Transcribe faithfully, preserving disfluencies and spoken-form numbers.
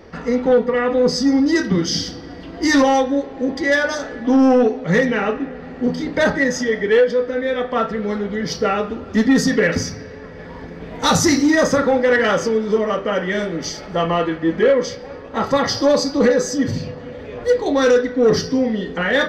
encontravam-se unidos, e logo o que era do reinado, o que pertencia à igreja, também era patrimônio do Estado e vice-versa. A seguir, essa congregação dos oratarianos da Madre de Deus afastou-se do Recife, e como era de costume à época,